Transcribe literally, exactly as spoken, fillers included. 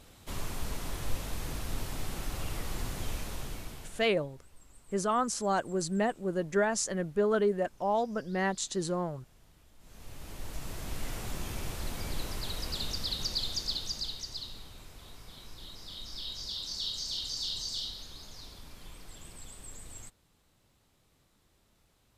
Failed. His onslaught was met with address and ability that all but matched his own.